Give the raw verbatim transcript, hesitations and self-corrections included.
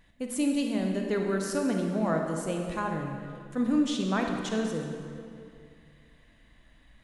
It seemed to him that there were so many more of the same pattern, from whom she might have chosen.